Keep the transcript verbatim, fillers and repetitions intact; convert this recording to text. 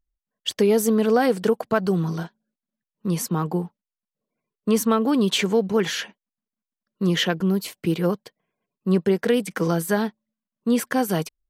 что я замерла и вдруг подумала: не смогу. Не смогу ничего больше. Не шагнуть вперед, не прикрыть глаза, не сказать